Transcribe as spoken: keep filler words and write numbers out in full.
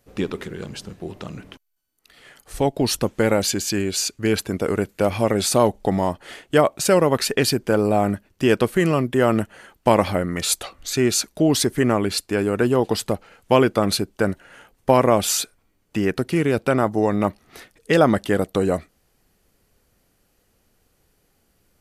tietokirjoja, mistä me puhutaan nyt. Fokusta peräsi siis viestintäyrittäjä Harri Saukkomaa. Ja seuraavaksi esitellään Tieto Finlandian parhaimmisto. Siis kuusi finalistia, joiden joukosta valitaan sitten paras tietokirja tänä vuonna. Elämäkertoja.